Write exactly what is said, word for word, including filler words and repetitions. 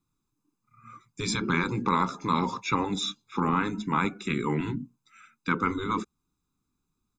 Diese beiden brachten auch Johns Freund Mikey um, der beim Überfall